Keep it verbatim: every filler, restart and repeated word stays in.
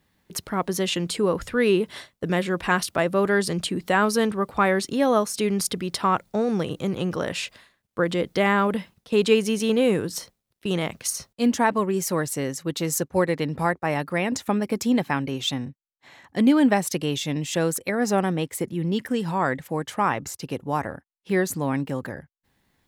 It's Proposition two oh three. The measure passed by voters in two thousand requires E L L students to be taught only in English. Bridget Dowd, K J Z Z News, Phoenix. In Tribal Resources, which is supported in part by a grant from the Katina Foundation. A new investigation shows Arizona makes it uniquely hard for tribes to get water. Here's Lauren Gilger.